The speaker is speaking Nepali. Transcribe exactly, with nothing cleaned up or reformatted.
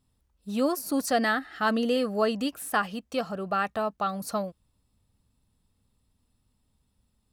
यो सूचना हामीले वैदिक साहित्यहरूबाट पाउँछौँ।